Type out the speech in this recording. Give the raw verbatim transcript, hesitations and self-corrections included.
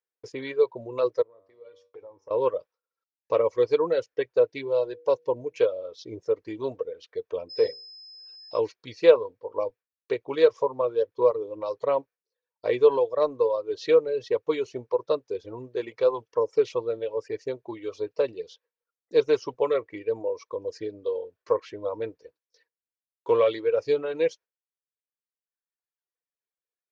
Recibido como una alternativa esperanzadora para ofrecer una expectativa de paz por muchas incertidumbres que plantee. Auspiciado por la peculiar forma de actuar de Donald Trump, ha ido logrando adhesiones y apoyos importantes en un delicado proceso de negociación cuyos detalles es de suponer que iremos conociendo próximamente. Con la liberación en este